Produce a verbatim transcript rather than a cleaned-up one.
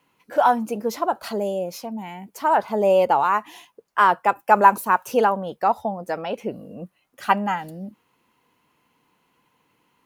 คือเอาจริงๆคือชอบแบบทะเลใช่ไหมชอบแบบทะเลแต่ว่าอ่ากับกำลังทรัพย์ที่เรามีก็คงจะไม่ถึงขั้นนั้น